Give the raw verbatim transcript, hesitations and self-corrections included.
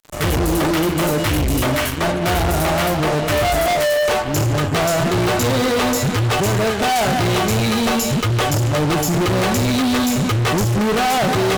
ಉಸಿರಲಿ ಉಸಿರಾದೆ